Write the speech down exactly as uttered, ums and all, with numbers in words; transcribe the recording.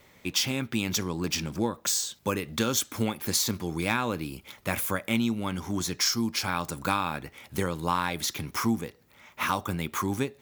It champions a religion of works, but it does point to the simple reality that for anyone who is a true child of God, their lives can prove it. How can they prove it?